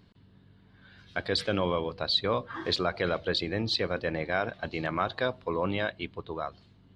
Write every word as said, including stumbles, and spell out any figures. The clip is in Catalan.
Aquesta nova votació és la que la presidència va denegar a Dinamarca, Polònia i Portugal.